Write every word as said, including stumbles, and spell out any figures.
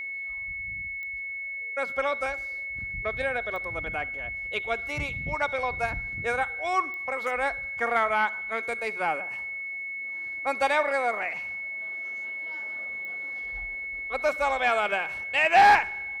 Unas pelotes no tienen una pelota de petanca. I quan tiri una pelota, hi haurà una persona que raurà. No entendeix nada. No enteneu res de res. On està la meva dona? Nena!